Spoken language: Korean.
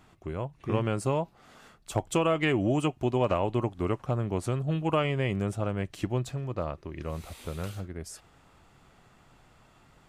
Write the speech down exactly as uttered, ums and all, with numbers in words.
고요. 그러면서 음. 적절하게 우호적 보도가 나오도록 노력하는 것은 홍보 라인에 있는 사람의 기본 책무다. 또 이런 답변을 하기도 했습니다.